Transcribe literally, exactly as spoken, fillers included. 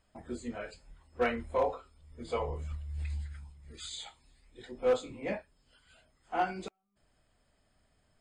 because, you know, it's brain fog, the result of this little person here. And